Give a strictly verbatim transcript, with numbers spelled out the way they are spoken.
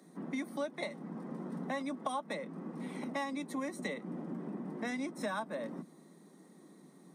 You flip it, and you pop it, and you twist it, and you tap it.